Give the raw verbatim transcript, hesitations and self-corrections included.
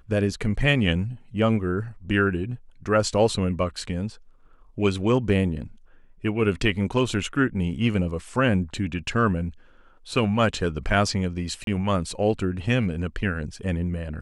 that his companion, younger, bearded, dressed also in buckskins, was Will Banion. It would have taken closer scrutiny even of a friend to determine, so much had the passing of these few months altered him in appearance and in manner.